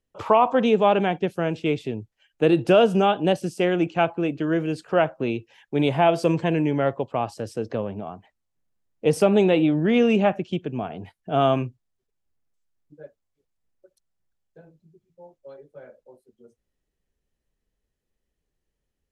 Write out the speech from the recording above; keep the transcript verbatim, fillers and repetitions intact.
property of automatic differentiation that it does not necessarily calculate derivatives correctly when you have some kind of numerical process that's going on. It's something that you really have to keep in mind. Um,